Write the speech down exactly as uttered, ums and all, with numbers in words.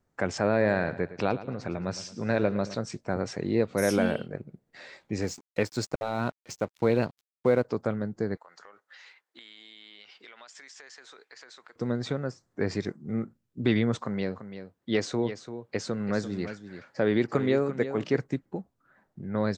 calzada de, de Tlalpan, o sea, la más, una de las más transitadas ahí, afuera sí. de la, de, dices, esto está, está fuera, fuera totalmente de control. Y, y lo más triste es eso, es eso que tú mencionas, es decir, vivimos con miedo, con miedo. Y eso, y eso, eso no, eso es vivir. no es vivir. O sea, vivir con, vivir miedo, con miedo de cualquier tipo no es